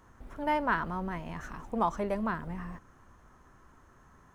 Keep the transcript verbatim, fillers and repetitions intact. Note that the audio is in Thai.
เพิ่งได้หมามาใหม่อะค่ะคุณหมอเคยเลี้ยงหมาไหมคะ